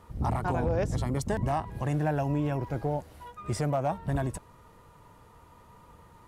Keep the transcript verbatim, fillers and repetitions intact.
Arrako ez, hainbeste, da, orain dela lau mila urteko izen bada, Penalitza.